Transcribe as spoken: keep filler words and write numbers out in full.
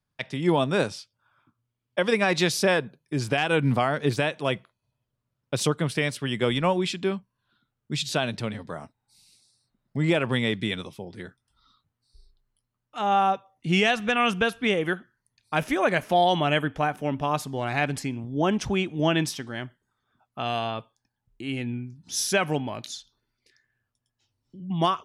back to you on this. Everything I just said, is that an environment? Is that like a circumstance where you go, you know what we should do? We should sign Antonio Brown. We got to bring A B into the fold here. Uh, he has been on his best behavior. I feel like I follow him on every platform possible, and I haven't seen one tweet, one Instagram uh, in several months. My,